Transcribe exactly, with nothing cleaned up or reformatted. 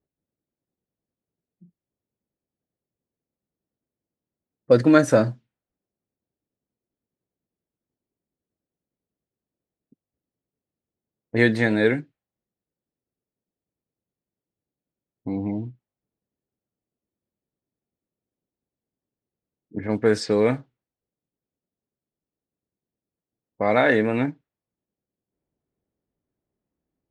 Pode começar. Rio de Janeiro. Uhum. João Pessoa. Paraíba, né?